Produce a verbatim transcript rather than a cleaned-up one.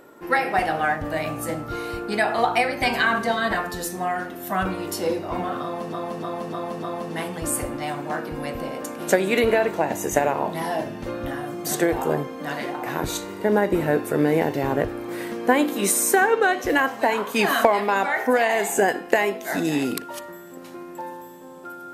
Great way to learn things, and you know, everything I've done, I've just learned from YouTube on my own, on my own, on my own, mainly sitting down working with it. So you didn't go to classes at all? No, no. Not Strictly? At all. Not at all. Gosh, there may be hope for me, I doubt it. Thank you so much, and I thank you for my present. Thank you.